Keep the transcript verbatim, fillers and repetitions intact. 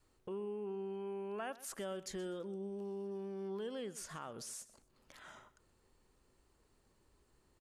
Let's go to Lily's house.